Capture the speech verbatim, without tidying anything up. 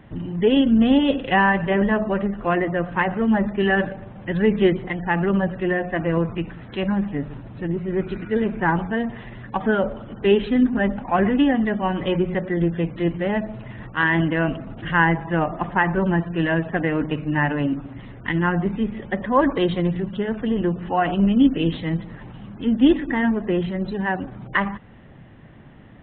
they may uh, develop what is called as a fibromuscular ridges and fibromuscular subaortic stenosis. So this is a typical example of a patient who has already undergone A V septal defect repair and uh, has uh, a fibromuscular subaortic narrowing. And now this is a third patient. If you carefully look for in many patients, in these kind of patients you have